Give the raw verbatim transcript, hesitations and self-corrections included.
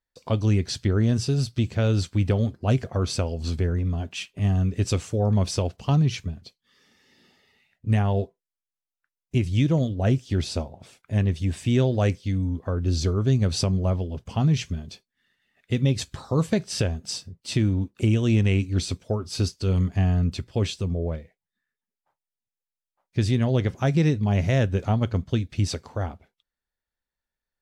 ugly experiences because we don't like ourselves very much, and it's a form of self-punishment. Now, if you don't like yourself, and if you feel like you are deserving of some level of punishment, it makes perfect sense to alienate your support system and to push them away. Because, you know, like if I get it in my head that I'm a complete piece of crap,